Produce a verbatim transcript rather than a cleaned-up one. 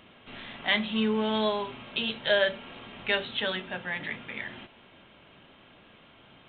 and he will eat a ghost chili pepper and drink beer.